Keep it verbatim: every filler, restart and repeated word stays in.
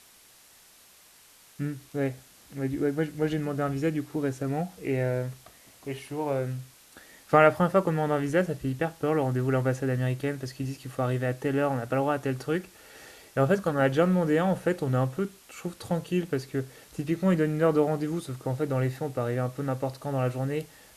Hmm, ouais. Ouais, du- ouais, moi, j- moi, j'ai demandé un visa du coup récemment et, euh, et je suis toujours. euh, Enfin, la première fois qu'on demande un visa, ça fait hyper peur le rendez-vous à l'ambassade américaine parce qu'ils disent qu'il faut arriver à telle heure, on n'a pas le droit à tel truc. Et en fait, quand on a déjà demandé un, en fait, on est un peu, je trouve, tranquille parce que typiquement, ils donnent une heure de rendez-vous, sauf qu'en fait, dans les faits, on peut arriver un peu n'importe quand dans la journée.